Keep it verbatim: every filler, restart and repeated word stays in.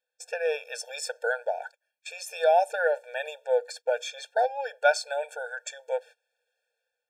Today is Lisa Birnbach. She's the author of many books, but she's probably best known for her two books.